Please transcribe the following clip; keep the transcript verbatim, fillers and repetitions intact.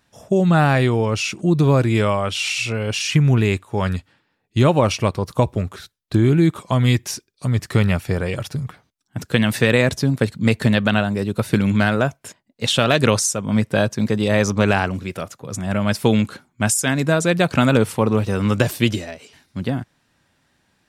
homályos, udvarias, simulékony javaslatot kapunk tőlük, amit, amit könnyen félreértünk. Hát könnyen félreértünk, vagy még könnyebben elengedjük a fülünk mellett, és a legrosszabb, amit tehetünk egy ilyen helyzetben, hogy leállunk vitatkozni. Erről majd fogunk messzelni, de azért gyakran előfordul, hogy na de figyelj, ugye?